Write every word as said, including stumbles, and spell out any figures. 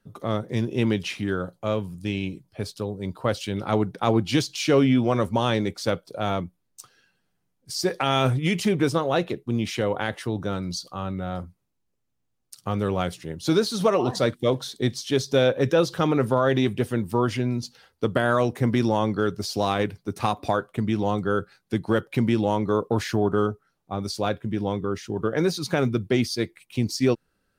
uh, an image here of the pistol in question. I would I would just show you one of mine, except um, uh, YouTube does not like it when you show actual guns on uh, on their live stream. So this is what it looks like, folks. It's just uh, it does come in a variety of different versions. The barrel can be longer, the slide, the top part can be longer, the grip can be longer or shorter. Uh, the slide can be longer or shorter. And this is kind of the basic concealed